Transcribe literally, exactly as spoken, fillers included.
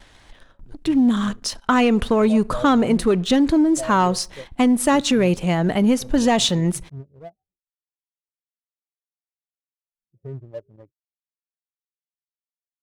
Do not, I implore you, come into a gentleman's house and saturate him and his possessions.